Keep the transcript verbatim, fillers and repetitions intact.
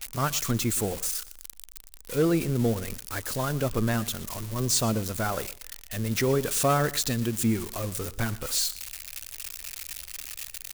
March twenty-fourth. Early in the morning, I climbed up a mountain on one side of the valley and enjoyed a far extended view over the pampas.